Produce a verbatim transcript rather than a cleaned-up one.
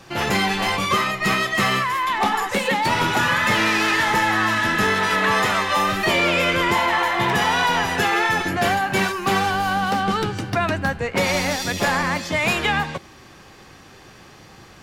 Promise not to ever try and change her.